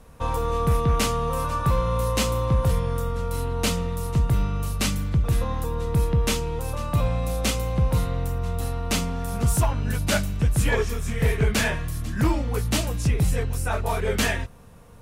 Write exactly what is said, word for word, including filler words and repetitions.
Nous sommes le peuple de Dieu, aujourd'hui et demain. Louez ton Dieu, c'est pour sa voix demain.